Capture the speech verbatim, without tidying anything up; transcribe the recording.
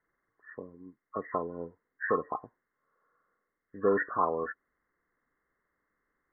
from a fellow certified. Those powers